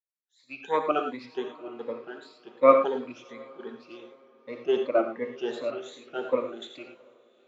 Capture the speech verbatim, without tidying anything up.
Srikakulam district ఉంది కదా friends, Srikakulam district గురించి అయితే ఇక్కడ అప్డేట్ చేశారు. శ్రీకాకుళం డిస్ట్రిక్ట్